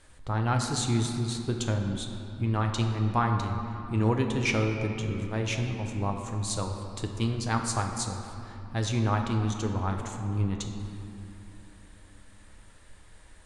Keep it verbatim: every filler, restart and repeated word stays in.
Dionysius uses the terms uniting and binding in order to show the derivation of love from self to things outside self, as uniting is derived from unity.